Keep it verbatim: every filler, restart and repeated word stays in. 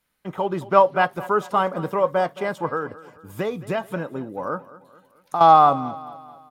Cody's belt back the first time and the throw it back chants were heard. They definitely were. Um,